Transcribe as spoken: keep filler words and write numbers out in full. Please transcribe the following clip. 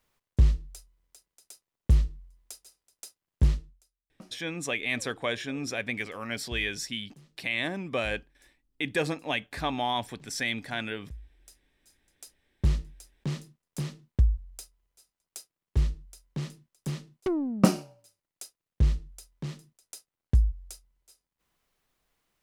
Like answer questions, I think, as earnestly as he can, but it doesn't like come off with the same kind of